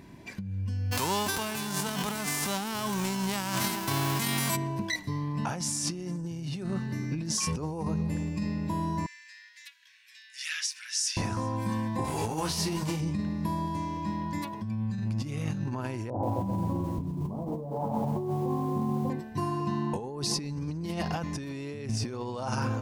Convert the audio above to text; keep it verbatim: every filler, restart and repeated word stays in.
Тополь забросал меня осеннею листвой. Я спросил у осени, где моя? Осень мне ответила: